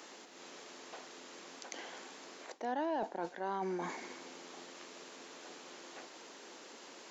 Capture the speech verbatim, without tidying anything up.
Вторая программа.